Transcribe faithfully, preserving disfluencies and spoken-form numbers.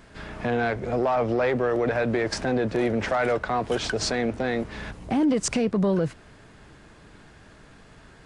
And a, a lot of labor would have had to be extended to even try to accomplish the same thing. And it's capable of